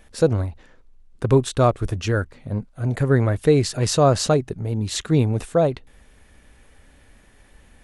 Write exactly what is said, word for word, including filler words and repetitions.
Suddenly, the boat stopped with a jerk, and uncovering my face, I saw a sight that made me scream with fright.